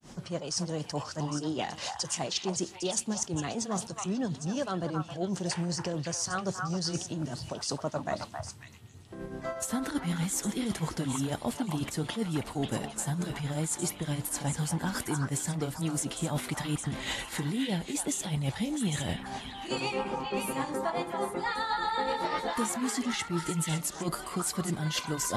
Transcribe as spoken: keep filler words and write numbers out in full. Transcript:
Therese und ihre Tochter Lea. Zurzeit stehen sie erstmals gemeinsam auf der Bühne und wir waren bei den Proben für das Musical The Sound of Music in der Volksoper dabei. Sandra Perez und ihre Tochter Lea auf dem Weg zur Klavierprobe. Sandra Perez ist bereits zweitausendacht in The Sound of Music hier aufgetreten. Für Lea ist es eine Premiere. Das Musical spielt in Salzburg kurz vor dem Anschluss